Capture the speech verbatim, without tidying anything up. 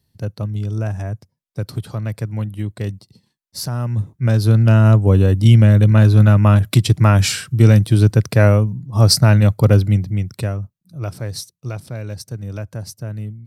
tehát ami lehet. Tehát, hogyha neked mondjuk egy szám mezőnál, vagy egy e-mail mezőnál más, kicsit más billentyűzetet kell használni, akkor ez mind-mind kell lefejleszteni, letesztelni,